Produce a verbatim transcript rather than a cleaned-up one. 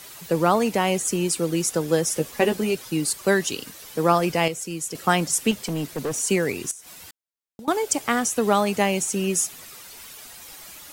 The Raleigh Diocese released a list of credibly accused clergy. The Raleigh Diocese declined to speak to me for this series. I wanted to ask the Raleigh Diocese,